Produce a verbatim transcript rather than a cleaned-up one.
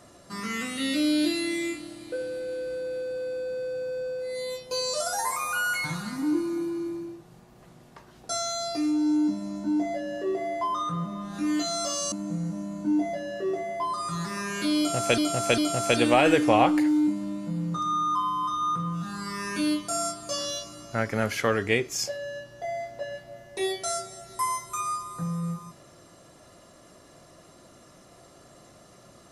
If I, if I, if I divide the clock, I can have shorter gates.